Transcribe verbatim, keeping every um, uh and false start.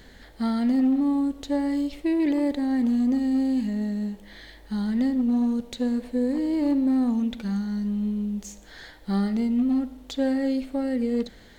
Ahnenmutter, ich fühle deine Nähe. Ahnenmutter, für immer und ganz. Ahnenmutter, ich folge